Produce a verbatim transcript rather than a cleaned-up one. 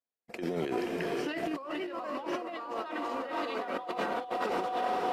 След изборите в Московия останем свидетели на нова